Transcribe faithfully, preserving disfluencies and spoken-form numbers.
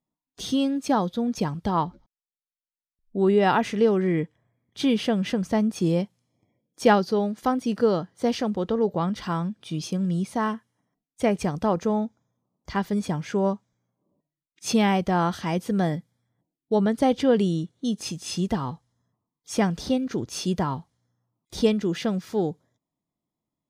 听教宗讲道。五月二十六日，至圣圣三节，教宗方济各在圣伯多禄广场举行弥撒。在讲道中，他分享说：亲爱的孩子们，我们在这里一起祈祷，向天主祈祷。天主圣父